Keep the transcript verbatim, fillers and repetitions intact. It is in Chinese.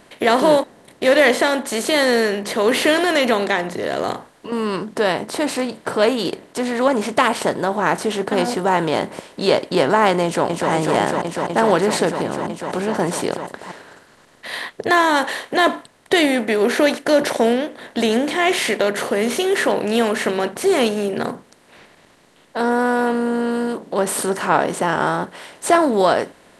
然后有点像极限求生的那种感觉了。嗯，对，确实可以，就是如果你是大神的话，确实可以去外面野、嗯、野外那种攀岩，但我这水平不是很行。那那对于比如说一个从零开始的纯新手，你有什么建议呢？嗯，我思考一下啊，像我